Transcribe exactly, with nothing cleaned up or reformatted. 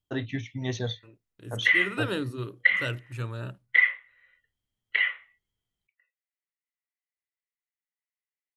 iki üç gün geçer. Eskişehir'de de mevzu sertmiş ama ya.